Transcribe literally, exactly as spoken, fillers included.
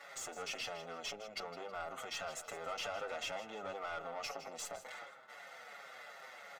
صداشو شنیده باشین، این جمله معروفش هست: تهران شهر قشنگیه ولی مردماش خوب نیستن.